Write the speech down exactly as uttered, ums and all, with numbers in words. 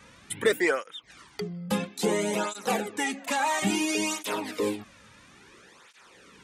Precios. Quiero darte cariño.